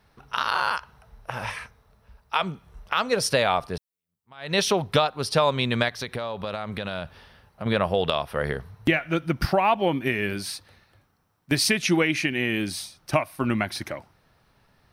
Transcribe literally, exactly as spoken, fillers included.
Uh, I'm I'm gonna stay off this. My initial gut was telling me New Mexico, but I'm gonna I'm gonna hold off right here. Yeah, the the problem is the situation is tough for New Mexico.